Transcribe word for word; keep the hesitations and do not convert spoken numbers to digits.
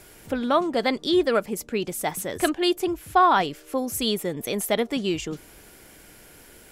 for longer than either of his predecessors, completing five full seasons instead of the usual